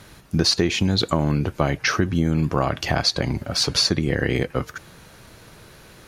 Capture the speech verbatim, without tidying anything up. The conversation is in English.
The station is owned by Tribune Broadcasting, a subsidiary of